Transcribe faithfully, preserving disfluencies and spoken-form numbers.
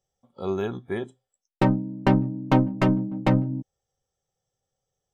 a little bit.